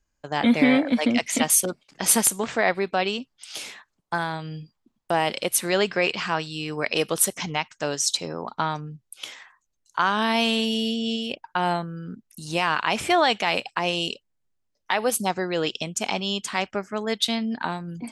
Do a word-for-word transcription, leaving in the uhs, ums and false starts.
so that they're Mm-hmm, like mm-hmm. accessible accessible for everybody. Um, but it's really great how you were able to connect those two. Um, I um yeah, I feel like I I I was never really into any type of religion. Um,